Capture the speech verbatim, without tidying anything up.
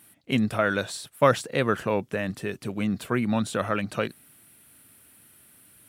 in Thurles. First ever club then to, to win three Munster hurling titles.